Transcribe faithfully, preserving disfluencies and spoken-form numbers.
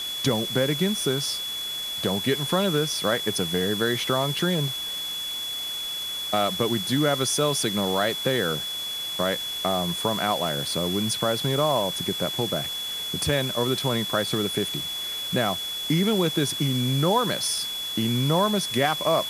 don't bet against this. Don't get in front of this, right? It's a very, very strong trend. Uh, but we do have a sell signal right there, right, um, from Outlier. So it wouldn't surprise me at all to get that pullback. The ten over the twenty, price over the fifty. Now, even with this enormous, enormous gap up